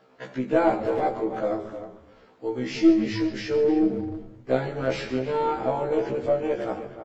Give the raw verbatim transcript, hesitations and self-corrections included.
קפידה גדולה כל כך, ומשיב משום שהוא, דהיינו השכינה ההולך לפניך.